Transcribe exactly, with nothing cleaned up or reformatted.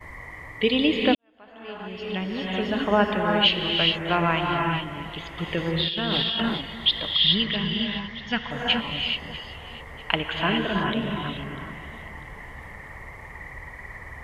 Перелистывая последнюю страницу захватывающего повествования, испытываешь жалость, что книга закончилась. Александра Маринина.